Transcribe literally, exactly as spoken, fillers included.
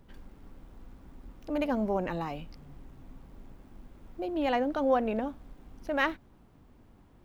ก็ไม่ได้กังวลอะไรไม่มีอะไรต้องกังวลนี่เนาะใช่ไหม